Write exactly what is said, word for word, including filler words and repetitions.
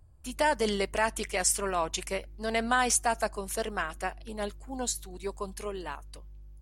L'entità delle pratiche astrologiche non è mai stata confermata in alcuno studio controllato.